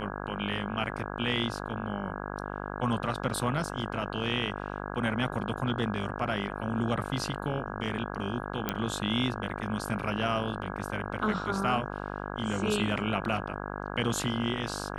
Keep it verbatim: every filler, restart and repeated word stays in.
por, por el marketplace, como con otras personas, y trato de ponerme de acuerdo con el vendedor para ir a un lugar físico, ver el producto, ver los C Ds, ver que no estén rayados, ver que estén en perfecto Ajá. estado, y luego sí. sí darle la plata. Pero sí es,